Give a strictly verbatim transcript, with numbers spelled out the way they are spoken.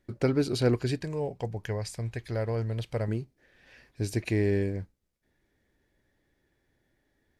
Tal vez, o sea, lo que sí tengo como que bastante claro, al menos para mí, es de que